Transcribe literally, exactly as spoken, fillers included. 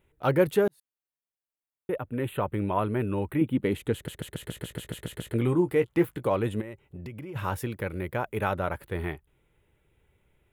اگرچہ اپنے shopping mall میں نوکری کی پیشکش بنگلورو کے ٹفٹ کالج میں ڈگری حاصل کرنے کا ارادہ رکھتے ہیں۔